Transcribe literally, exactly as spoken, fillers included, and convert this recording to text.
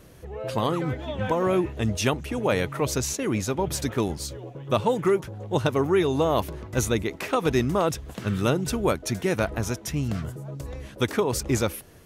Climb, burrow and jump your way across a series of obstacles. The whole group will have a real laugh as they get covered in mud and learn to work together as a team. The course is a